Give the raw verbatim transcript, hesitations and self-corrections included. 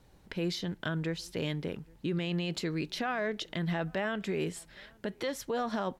patient understanding. You may need to recharge and have boundaries, but this will help